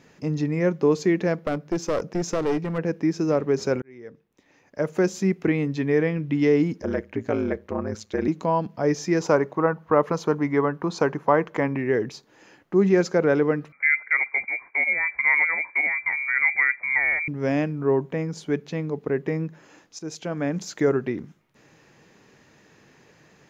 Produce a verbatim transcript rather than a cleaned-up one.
Engineer दो seat है, पैंतीस तीस साल एज लिमिट है, तीस हज़ार रुपये सैलरी है। F S C pre engineering, D A E electrical electronics telecom, I C S R equivalent preference will be given to certified candidates. Two years का relevant van routing switching operating system and security.